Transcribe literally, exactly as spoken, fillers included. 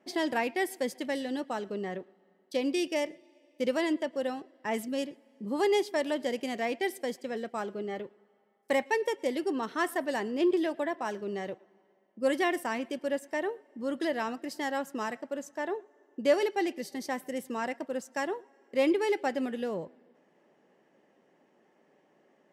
National writers ఫెస్టివల్లోనూ పాల్గొన్నారు. చండీగఢ్, తిరువనంతపురం, అజ్మీర్, భువనేశ్వర్లో జరిగిన writers ఫెస్టివల్లో పాల్గొన్నారు. ప్రపంచ తెలుగు మహాసభలన్నింటిలో కూడా పాల్గొన్నారు. గురజాడ సాహితీ పురస్కారం, బురుగుల రామకృష్ణారావు స్మారక పురస్కారం, దేవులపల్లి కృష్ణశాస్త్రి స్మారక పురస్కారం రెండు వేల పదమూడులో